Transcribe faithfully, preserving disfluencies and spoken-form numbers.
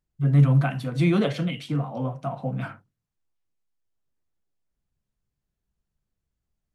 的那种感觉，就有点审美疲劳了。到后面儿